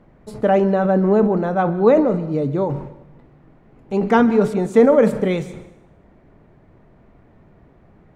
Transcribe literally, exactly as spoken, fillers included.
trae nada nuevo, nada bueno, diría yo. En cambio, si en Xenoverse tres